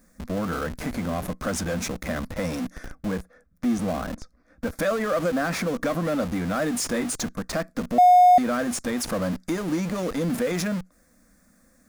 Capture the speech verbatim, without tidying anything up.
border and kicking off a presidential campaign with these lines. The failure of the national government of the United States to protect the border of the United States from an illegal invasion